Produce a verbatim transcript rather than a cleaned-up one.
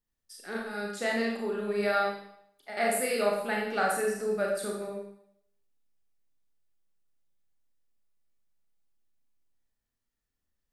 Channel खोलूं या ऐसे ही ऑफलाइन क्लासेस दूं बच्चों को।